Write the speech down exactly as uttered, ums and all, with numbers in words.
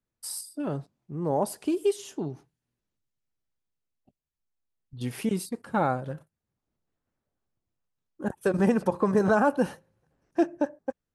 Nossa, nossa, que isso? Difícil, cara. Também não pode comer nada.